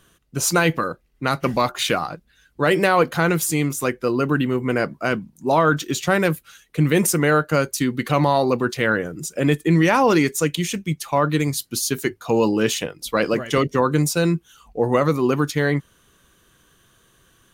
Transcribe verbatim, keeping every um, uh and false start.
the sniper, not the buckshot. Right now, it kind of seems like the liberty movement at, at large is trying to convince America to become all libertarians. And it, in reality, it's like you should be targeting specific coalitions, right? Like right. Jo Jorgensen or whoever the libertarian